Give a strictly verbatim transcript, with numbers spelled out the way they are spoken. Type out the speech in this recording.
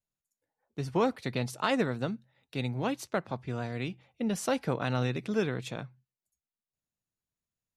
This worked against either of them, gaining widespread popularity in the psychoanalytic literature.